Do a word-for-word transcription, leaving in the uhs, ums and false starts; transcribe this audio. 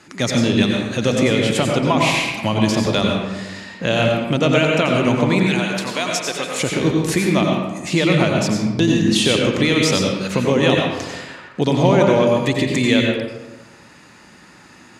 ganska nyligen, daterad tjugofemte mars om man vill lyssna på den. Men där berättar han hur de kom in i det här från vänster för att försöka uppfinna hela den här liksom, bilköpupplevelsen från början. Och de har ju då, vilket är